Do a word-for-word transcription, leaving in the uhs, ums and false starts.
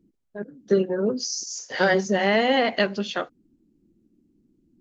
Meu Deus. Mas é. Eu tô chocada.